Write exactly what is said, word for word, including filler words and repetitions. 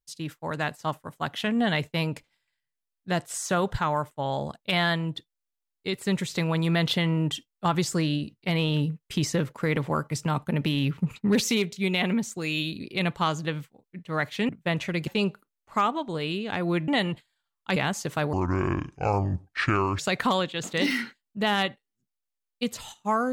for that self-reflection. And I think that's so powerful. And it's interesting when you mentioned, obviously, any piece of creative work is not going to be received unanimously in a positive direction. Venture to think probably I would, and I guess if I were to armchair psychologist it, that it's hard